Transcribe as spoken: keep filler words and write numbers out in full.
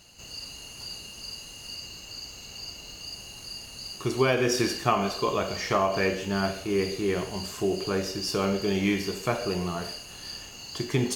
Because where this has come, it's got like a sharp edge now here, here on four places, so I'm going to use the fettling knife to continue